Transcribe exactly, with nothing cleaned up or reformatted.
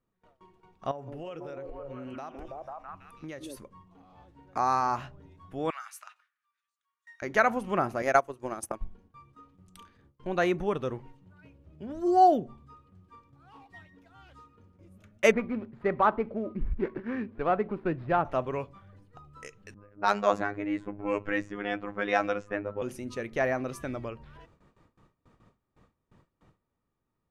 Au, border. Da? Ia ce să fac. Ah, bună asta. Chiar a fost bună asta, chiar a fost bună asta. Unde e borderul? Wow! Efectiv, se bate cu... se bate cu săgeata, bro. Dar îmi dau seama că e sub presiune într-un fel, e understandable, sincer, chiar e understandable.